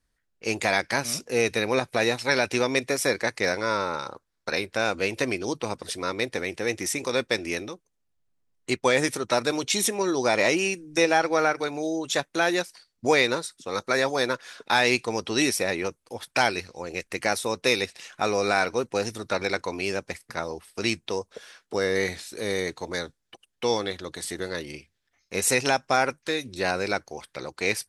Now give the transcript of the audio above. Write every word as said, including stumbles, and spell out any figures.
En Caracas Ujú. eh, tenemos las playas relativamente cerca, quedan a treinta, veinte minutos aproximadamente, veinte, veinticinco, dependiendo. Y puedes disfrutar de muchísimos lugares. Ahí de largo a largo hay muchas playas buenas, son las playas buenas. Hay, como tú dices, hay ho- hostales o en este caso hoteles a lo largo y puedes disfrutar de la comida, pescado frito, puedes eh, comer tostones, lo que sirven allí. Esa es la parte ya de la costa, lo que es